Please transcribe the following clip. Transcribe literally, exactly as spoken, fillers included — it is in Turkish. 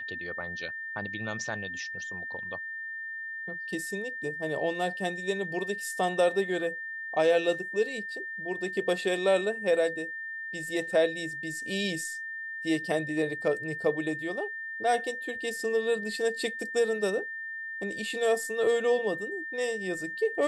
ediyor bence. Hani bilmem sen ne düşünürsün bu konuda? Yok, kesinlikle. Hani onlar kendilerini buradaki standarda göre ayarladıkları için buradaki başarılarla herhalde biz yeterliyiz, biz iyiyiz diye kendilerini kabul ediyorlar. Lakin Türkiye sınırları dışına çıktıklarında da hani işin aslında öyle olmadığını ne yazık ki